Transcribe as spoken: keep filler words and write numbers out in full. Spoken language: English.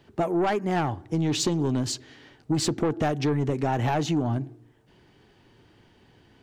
But right now, in your singleness, we support that journey that God has you on.